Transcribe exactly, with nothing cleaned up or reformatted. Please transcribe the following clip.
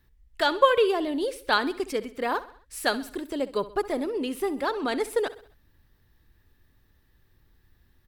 కంబోడియాలోని స్థానిక చరిత్ర, సంస్కృతుల గొప్పతనం నిజంగా మనసును